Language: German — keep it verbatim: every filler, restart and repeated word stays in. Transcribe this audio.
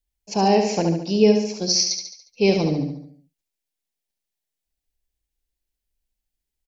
Fall von Gier frisst Hirn.